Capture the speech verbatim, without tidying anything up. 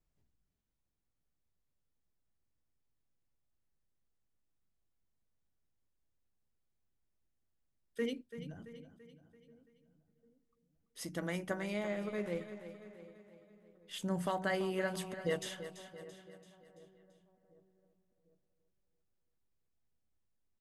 Sim, sim, também, também é boa ideia. Isto não falta aí grandes poderes.